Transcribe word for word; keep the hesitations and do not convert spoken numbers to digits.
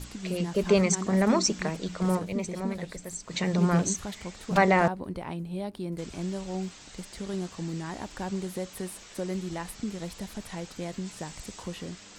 que, que tienes con la música y como en este momento que estás escuchando más balada. Und der einhergehenden Änderung des Thüringer Kommunalabgabengesetzes sollen die Lasten gerechter verteilt werden, sagte Kuschel.